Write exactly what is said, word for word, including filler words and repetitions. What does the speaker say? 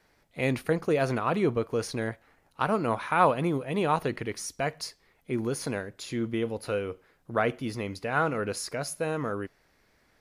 And frankly, as an audiobook listener, I don't know how any any author could expect a listener to be able to write these names down or discuss them or re-